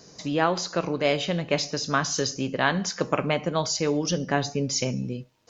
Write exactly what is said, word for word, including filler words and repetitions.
vials que rodegen aquestes masses d'hidrants que permeten el seu ús en cas d'incendi.